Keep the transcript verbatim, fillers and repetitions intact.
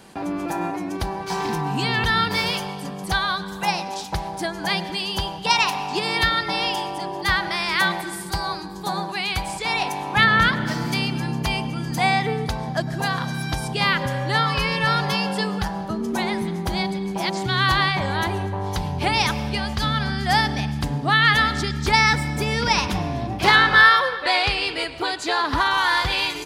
Your heart